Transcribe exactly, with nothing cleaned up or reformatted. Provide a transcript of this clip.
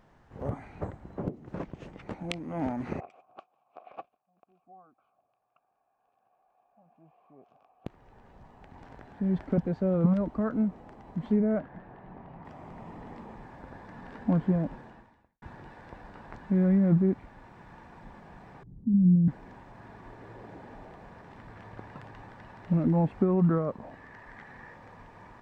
Hold on. Hope this works. Watch this shit. So just cut this out of the milk carton. You see that? Watch that. Hell yeah, bitch. Mm. I'm not gonna spill a drop.